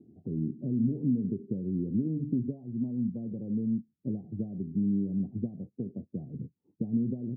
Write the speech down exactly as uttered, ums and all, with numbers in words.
المؤمن بالتغيير لانتزاع اجمال المبادره من الاحزاب الدينيه من احزاب السلطه السائده. يعني اذا